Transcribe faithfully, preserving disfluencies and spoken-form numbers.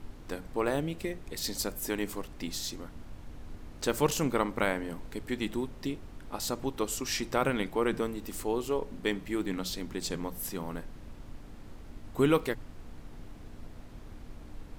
polemiche e sensazioni fortissime. C'è forse un gran premio che più di tutti ha saputo suscitare nel cuore di ogni tifoso ben più di una semplice emozione. Quello che